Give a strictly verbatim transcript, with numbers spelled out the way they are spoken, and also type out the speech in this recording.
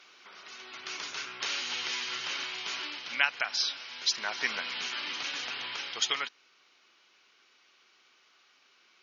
Νάτας στην Αθήνα. Το Stoner